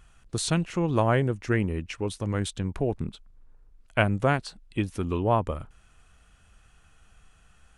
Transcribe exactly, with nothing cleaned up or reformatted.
The central line of drainage was the most important, and that is the Lualaba.